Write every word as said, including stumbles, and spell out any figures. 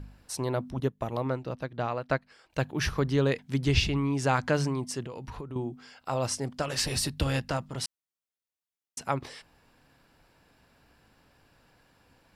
vlastně na půdě parlamentu a tak dále, tak, tak už chodili vyděšení zákazníci do obchodů a vlastně ptali se, jestli to je ta prostě... A